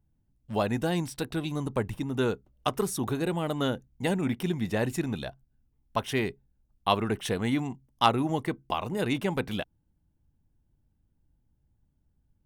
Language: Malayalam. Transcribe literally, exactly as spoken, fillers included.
വനിതാ ഇൻസ്ട്രക്ടറിൽ നിന്ന് പഠിക്കുന്നത് അത്ര സുഖകരമാണെന്ന് ഞാൻ ഒരിക്കലും വിചാരിച്ചിരുന്നില്ല, പക്ഷേ അവരുടെ ക്ഷമയും അറിവുമൊക്കെ പറഞ്ഞറിയിക്കാൻ പറ്റില്ല.